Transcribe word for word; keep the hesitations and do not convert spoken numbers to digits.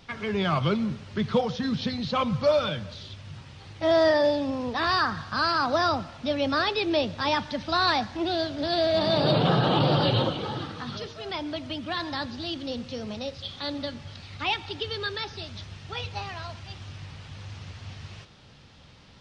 back in the oven because you've seen some birds. Um, ah, ah, well, they reminded me I have to fly. I've just remembered my granddad's leaving in two minutes, and uh, I have to give him a message. Wait there, Alfie.